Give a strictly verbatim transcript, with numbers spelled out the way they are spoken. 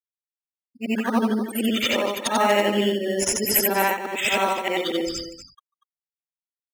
Become a creature of tire levers with tobacco sharp edges.